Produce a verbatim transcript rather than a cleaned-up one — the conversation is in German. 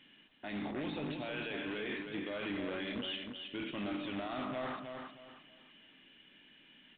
Ein großer Teil der Great Dividing Range wird von Nationalparks